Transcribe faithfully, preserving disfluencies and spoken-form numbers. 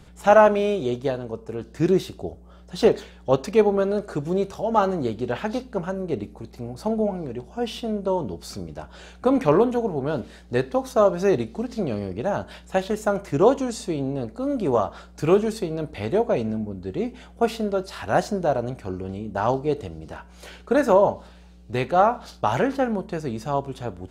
사람이 얘기하는 것들을 들으시고, 사실 어떻게 보면은 그분이 더 많은 얘기를 하게끔 하는 게 리크루팅 성공 확률이 훨씬 더 높습니다. 그럼 결론적으로 보면 네트워크 사업에서의 리크루팅 영역이란 사실상 들어줄 수 있는 끈기와 들어줄 수 있는 배려가 있는 분들이 훨씬 더 잘하신다라는 결론이 나오게 됩니다. 그래서 내가 말을 잘못해서 이 사업을 잘 못